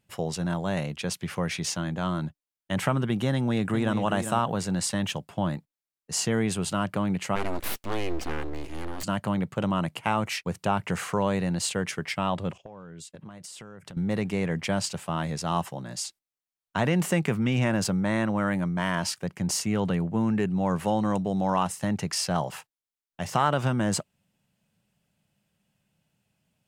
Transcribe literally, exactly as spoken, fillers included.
Fulls in L A just before she signed on. And from the beginning, we agreed we on what agreed I thought on. was an essential point. The series was not going to try to explain John Meehan. It was not going to put him on a couch with Doctor Freud in a search for childhood horrors that might serve to mitigate or justify his awfulness. I didn't think of Meehan as a man wearing a mask that concealed a wounded, more vulnerable, more authentic self. I thought of him as